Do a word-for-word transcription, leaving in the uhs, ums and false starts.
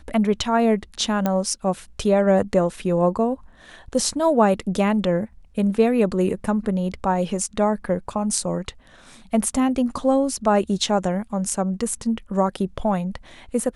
and retired channels of Tierra del Fuego, the snow-white gander, invariably accompanied by his darker consort, and standing close by each other on some distant rocky point, is a